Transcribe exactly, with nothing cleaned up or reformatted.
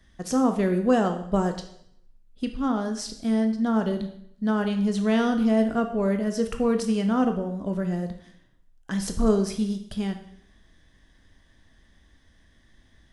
That's all very well, but—" He paused and nodded, nodding his round head upward as if towards the inaudible overhead. "I suppose he can't